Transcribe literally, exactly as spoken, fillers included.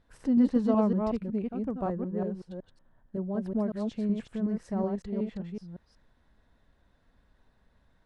extended his arm and taking the other by the wrist. They once more exchanged friendly salutations.